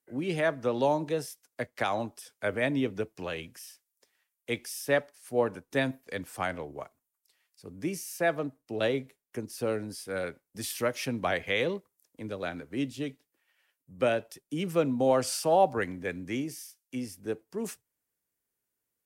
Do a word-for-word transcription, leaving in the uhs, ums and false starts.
we have the longest account of any of the plagues, except for the tenth and final one. So this seventh plague concerns uh, destruction by hail in the land of Egypt, but even more sobering than this is the proof